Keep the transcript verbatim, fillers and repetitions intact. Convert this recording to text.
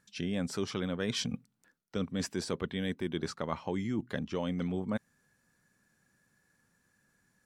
G and social innovation. Don't miss this opportunity to discover how you can join the movement.